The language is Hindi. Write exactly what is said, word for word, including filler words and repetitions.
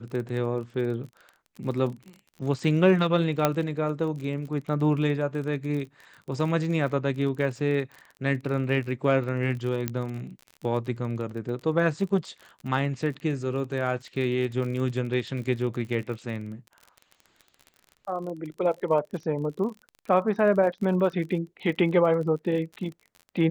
करते थे और फिर मतलब वो सिंगल डबल निकालते निकालते वो गेम को इतना दूर ले जाते थे कि वो समझ ही नहीं आता था कि वो कैसे net run rate required run rate जो है एकदम बहुत ही कम कर देते थे। तो वैसे कुछ माइंडसेट की जरूरत है आज के ये जो न्यू जनरेशन के जो क्रिकेटर्स हैं इनमें। हाँ, मैं बिल्कुल आपके बात से सहमत हूँ। काफ़ी सारे बैट्समैन बस हिटिंग हिटिंग के बारे में सोचते हैं कि तीन